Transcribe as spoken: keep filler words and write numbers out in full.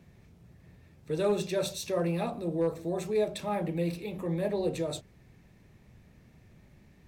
For those just starting out in the workforce, we have time to make incremental adjustments.